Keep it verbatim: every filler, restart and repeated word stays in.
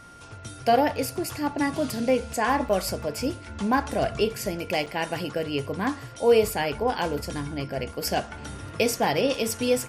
तर यसको स्थापनाको झण्डै चार वर्षपछि मात्र एक सैनिकलाई कारबाही गरिएकोमा ओएसआईको आलोचना हुने गरेको छ। यसबारे एसबीएस